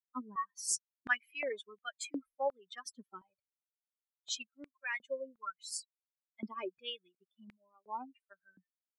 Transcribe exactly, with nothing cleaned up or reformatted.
Alas, my fears were but too fully justified. She grew gradually worse, and I daily became more alarmed for her.